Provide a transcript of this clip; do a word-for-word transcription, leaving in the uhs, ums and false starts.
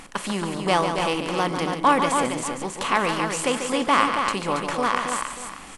A few well-paid London artisans will carry you safely back to your class.